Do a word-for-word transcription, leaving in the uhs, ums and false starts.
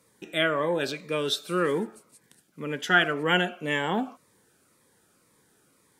the arrow as it goes through. I'm going to try to run it now.